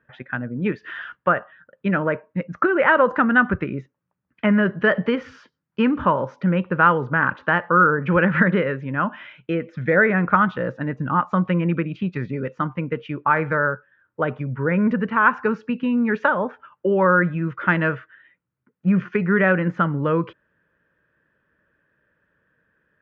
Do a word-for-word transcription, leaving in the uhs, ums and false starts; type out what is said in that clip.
actually kind of in use. But, you know, like it's clearly adults coming up with these. And the, the this impulse to make the vowels match, that urge, whatever it is, you know, it's very unconscious, and it's not something anybody teaches you. It's something that you either like you bring to the task of speaking yourself, or you've kind of, you've figured out in some low